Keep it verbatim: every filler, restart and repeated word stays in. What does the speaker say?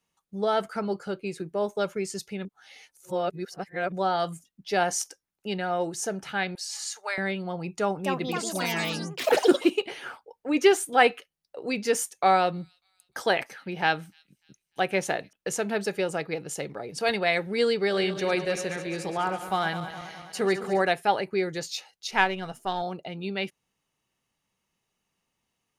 love crumble cookies. We both love Reese's peanut butter. We love just, you know, sometimes swearing when we don't need don't to be swearing. we just like, we just um click. We have, like I said, sometimes it feels like we have the same brain. So anyway, I really, really enjoyed this interview. It was a lot of fun to record. I felt like we were just ch- chatting on the phone, and you may